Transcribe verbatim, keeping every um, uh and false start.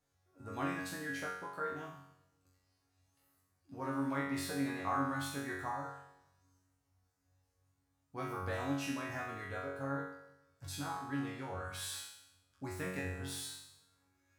the money that's in your checkbook right now, whatever might be sitting in the armrest of your car, whatever balance you might have on your debit card, it's not really yours. We think it is,